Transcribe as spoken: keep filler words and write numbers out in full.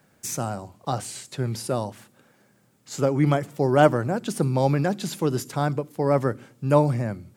reconcile us to himself so that we might forever, not just a moment, not just for this time, but forever know him